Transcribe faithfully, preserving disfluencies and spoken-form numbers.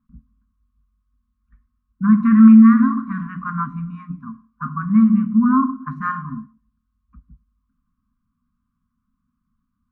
No he terminado el reconocimiento. A ponerme culo a salvo.